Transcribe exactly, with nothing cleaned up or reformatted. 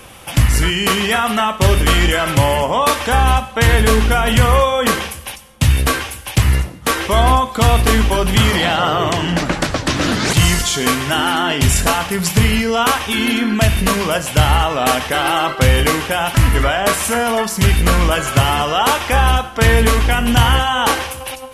Зwijam на подвір'я мого капелюха, йой, покотив подвір'ям. Дівчина із хати вздріла і метнулась, дала капелюха, весело всміхнулась, дала капелюха на